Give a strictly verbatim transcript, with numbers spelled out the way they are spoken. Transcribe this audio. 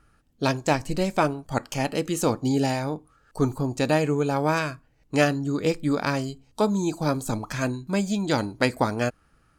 หลังจากที่ได้ฟังพอดแคสต์เอพิโซดนี้แล้วคุณคงจะได้รู้แล้วว่างาน ยู เอ็กซ์ ยู ไอ ก็มีความสำคัญไม่ยิ่งหย่อนไปกว่างาน